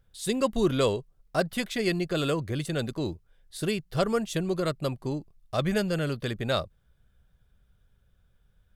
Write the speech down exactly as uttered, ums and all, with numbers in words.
సింగపూర్లో అధ్యక్ష ఎన్నికలలో గెలిచినందుకు శ్రీ థర్మన్ షణ్ముగరత్నంకు అభినందనలు తెలిపిన